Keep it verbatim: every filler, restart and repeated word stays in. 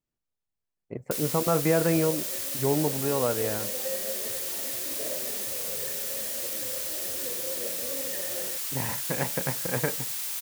İnsa- İnsanlar bir yerden yol, yolunu buluyorlar ya.